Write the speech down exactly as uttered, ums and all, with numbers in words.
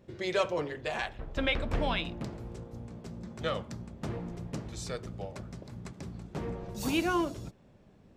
beat up on your dad. To make a point. No, to set the bar. We don't